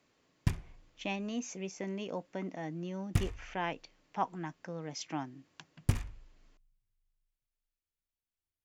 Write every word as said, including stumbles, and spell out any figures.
Janice recently opened a new Deep Fried Pork Knuckle restaurant.